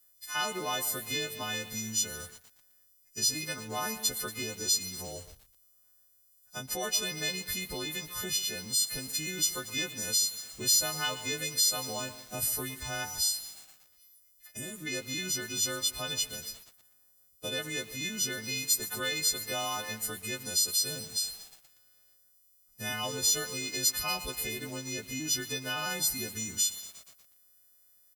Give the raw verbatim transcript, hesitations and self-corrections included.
How do I forgive my abuser? Is it even right to forgive this evil? Unfortunately, many people, even Christians, confuse forgiveness with somehow giving someone a free pass. Every abuser deserves punishment, but every abuser needs the grace of God and forgiveness of sins. Now, this certainly is complicated when the abuser denies the abuse.